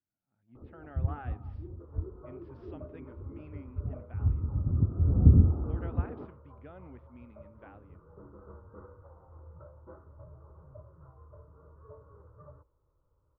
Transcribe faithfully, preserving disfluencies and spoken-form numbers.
You turn our lives into something of meaning and value. Lord, our lives have begun with meaning and value.